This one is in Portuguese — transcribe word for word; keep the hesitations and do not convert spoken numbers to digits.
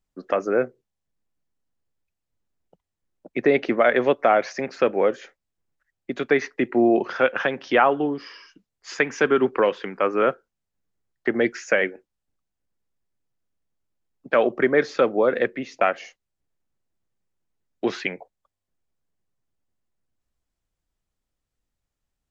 Estás a ver? E tem aqui, vai- eu vou dar cinco sabores e tu tens que, tipo, ra- ranqueá-los sem saber o próximo, estás a ver? Primeiro que segue. Então, o primeiro sabor é pistache, o cinco.